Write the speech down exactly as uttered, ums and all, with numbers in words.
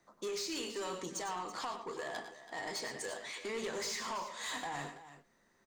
也是一个比较靠谱的呃选择，因为有的时候呃